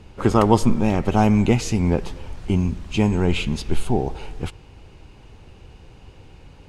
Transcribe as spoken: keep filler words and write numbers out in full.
Because I wasn't there, but I'm guessing that in generations before, if